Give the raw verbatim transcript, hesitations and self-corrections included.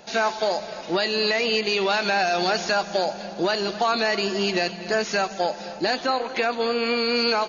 والليل وما وسق والقمر إذا اتسق لتركبن